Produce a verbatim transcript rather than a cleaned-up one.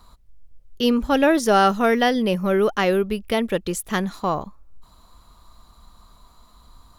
ইম্ফলৰ জৱাহৰলাল নেহৰু আয়ুৰ্বিজ্ঞান প্ৰতিষ্ঠান শ